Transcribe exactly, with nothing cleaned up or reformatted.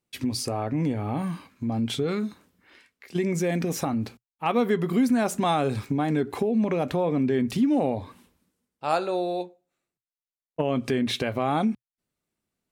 Ich muss sagen, ja, manche klingen sehr interessant. Aber wir begrüßen erstmal meine Co-Moderatorin, den Timo. Hallo. Und den Stefan.